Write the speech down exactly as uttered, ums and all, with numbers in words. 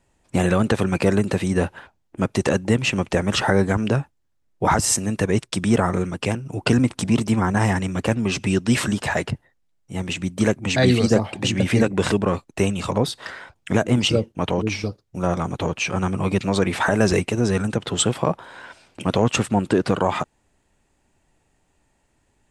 يعني لو انت في المكان اللي انت فيه ده ما بتتقدمش، ما بتعملش حاجة جامدة، وحاسس ان انت بقيت كبير على المكان، وكلمة كبير دي معناها يعني المكان مش بيضيف ليك حاجة، يعني مش بيديلك، مش ايوه بيفيدك، صح، مش انت بيفيدك فهمت. بخبرة تاني خلاص. لا امشي، بالظبط، ما تقعدش. بالظبط. لا لا، ما تقعدش. انا من وجهة نظري في حالة زي كده، زي اللي انت بتوصفها، ما تقعدش في منطقة الراحة.